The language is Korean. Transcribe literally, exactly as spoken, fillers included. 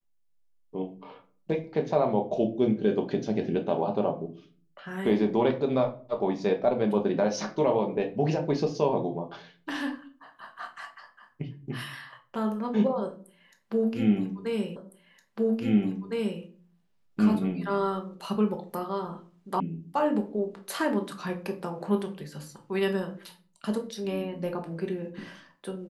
어, 근데 괜찮아. 뭐 곡은 그래도 괜찮게 들렸다고 하더라고. 그 이제 다행이네. 노래 끝나고 이제 다른 멤버들이 날 싹 돌아보는데 목이 잡고 있었어 하고 막. 나는 한번 모기 음, 때문에, 모기 음, 때문에 음, 음, 가족이랑 밥을 먹다가 나 음, 빨리 먹고 차에 먼저 갈겠다고 그런 적도 있었어. 왜냐면 가족 중에 음, 내가 모기를 좀